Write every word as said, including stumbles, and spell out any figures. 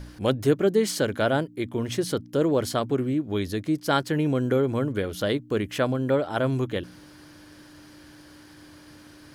मध्य प्रदेश सरकारान एकुणशे सत्तर वर्सापूर्वी वैजकी चांचणी मंडळ म्हूण वेवसायीक परिक्षा मंडळ आरंभ केलें.